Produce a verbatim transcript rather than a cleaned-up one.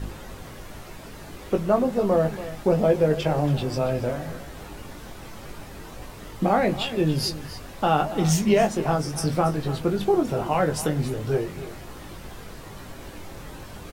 But none of them are without their challenges either. Marriage is, uh, is, yes, it has its advantages, but it's one of the hardest things you'll do.